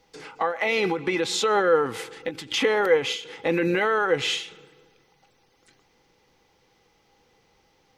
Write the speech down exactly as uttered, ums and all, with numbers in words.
Our aim would be to serve and to cherish and to nourish